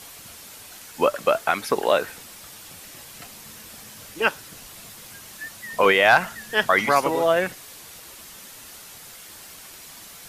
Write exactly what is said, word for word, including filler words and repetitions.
What? But I'm still alive. Yeah. Oh yeah? yeah Are you probably. still alive?